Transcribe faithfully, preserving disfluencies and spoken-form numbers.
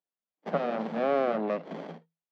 Ah, mole.